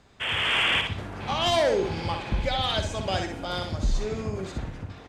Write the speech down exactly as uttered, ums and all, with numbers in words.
Oh my God, somebody find my shoes.